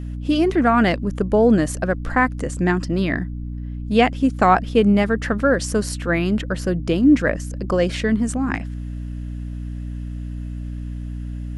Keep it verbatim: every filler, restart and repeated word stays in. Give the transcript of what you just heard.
He entered on it with the boldness of a practiced mountaineer. Yet he thought he had never traversed so strange or so dangerous a glacier in his life.